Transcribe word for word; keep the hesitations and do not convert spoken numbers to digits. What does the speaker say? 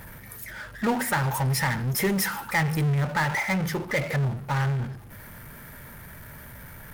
ลูกสาวของฉันชื่นชอบการกินเนื้อปลาแท่งชุบเกล็ดขนมปัง